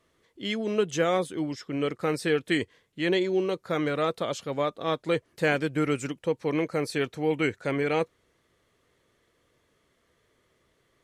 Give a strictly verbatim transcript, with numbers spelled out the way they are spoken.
İyunlu Jazz Övüşkünler konserti. Yine İyunlu Kamerata Aşgabat adlı täze dörözülük toporunun konserti oldu. Kamerat